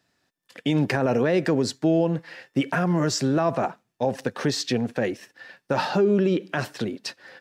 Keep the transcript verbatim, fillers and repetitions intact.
In Caleruega was born the amorous lover of the Christian faith, the holy athlete